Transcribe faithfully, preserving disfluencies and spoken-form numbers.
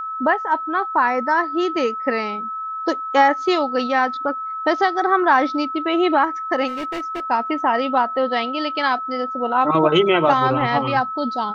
बस अपना फायदा ही देख रहे हैं। तो ऐसी हो गई है आजकल। वैसे अगर हम राजनीति पे ही बात करेंगे तो इस पे काफी सारी बातें हो जाएंगी, लेकिन आपने जैसे बोला हाँ आपको वही मैं बात बोल काम रहा है, हूँ, अभी हाँ। आपको जाना